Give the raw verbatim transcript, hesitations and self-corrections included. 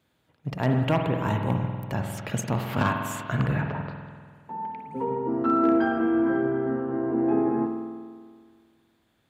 mit einem Doppelalbum, das Christoph Franz angehört hat.